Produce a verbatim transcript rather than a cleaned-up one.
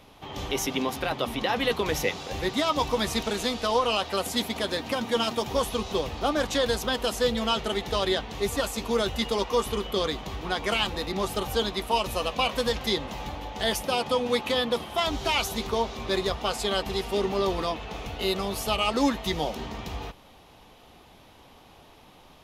E si è dimostrato affidabile come sempre. Vediamo come si presenta ora la classifica del campionato costruttori. La Mercedes mette a segno un'altra vittoria e si assicura il titolo costruttori. Una grande dimostrazione di forza da parte del team. È stato un weekend fantastico per gli appassionati di Formula uno e non sarà l'ultimo.